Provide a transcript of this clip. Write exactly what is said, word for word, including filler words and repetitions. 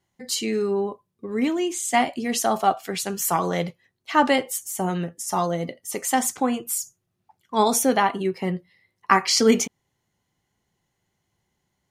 to really set yourself up for some solid habits, some solid success points, all so that you can actually take